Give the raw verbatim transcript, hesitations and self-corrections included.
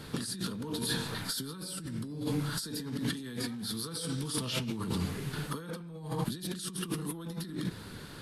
предстоит работать, связать судьбу с этими предприятиями, связать судьбу с нашим городом. Поэтому здесь присутствуют руководители